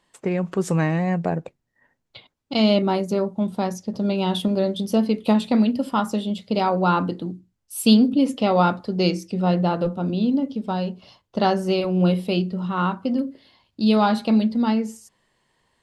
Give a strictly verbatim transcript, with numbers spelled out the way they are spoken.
Tempos, né, Bárbara? É, mas eu confesso que eu também acho um grande desafio, porque eu acho que é muito fácil a gente criar o hábito simples, que é o hábito desse que vai dar dopamina, que vai trazer um efeito rápido, e eu acho que é muito mais